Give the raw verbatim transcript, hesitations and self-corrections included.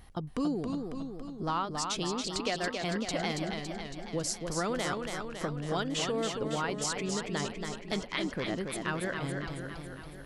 A boom, logs chained together end to end, was thrown out from one shore of the wide stream at night and anchored at its outer end.